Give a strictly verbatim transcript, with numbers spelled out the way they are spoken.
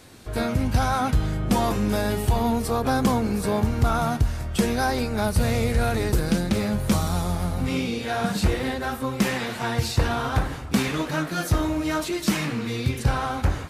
等他，我们风作伴梦作马，追啊迎啊最热烈的年华。你呀，借那风越海峡，一路坎坷总要去经历它。